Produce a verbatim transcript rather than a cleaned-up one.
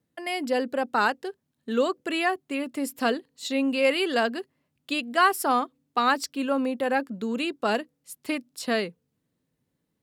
जलप्रपात लोकप्रिय तीर्थस्थल शृंगेरी लग किग्गासँ पाँच किलोमीटरक दूरी पर स्थित छै।